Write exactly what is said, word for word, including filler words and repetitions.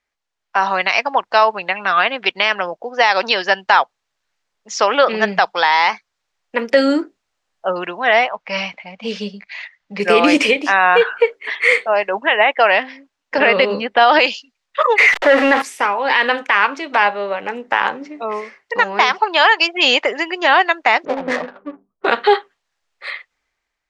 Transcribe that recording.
À, hồi nãy có một câu mình đang nói này, Việt Nam là một quốc gia có nhiều dân tộc. Số lượng dân Ừ, tộc là... năm tư. Ừ, đúng rồi đấy. Ok, thế thì... Thì thế Rồi, đi, thế đi. à, rồi đúng rồi đấy, câu đấy. Câu đấy đừng Ừ. như tôi. năm sáu, à năm tám chứ, bà vừa bảo năm tám chứ. Ừ, cái năm Ôi. tám không nhớ là cái gì, tự dưng cứ nhớ là năm tám.